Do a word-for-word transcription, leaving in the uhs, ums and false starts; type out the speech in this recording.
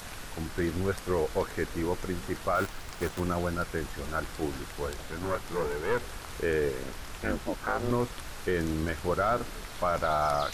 cumplir nuestro objetivo principal, que es una buena atención al público. Este es nuestro deber, eh, enfocarnos en mejorar para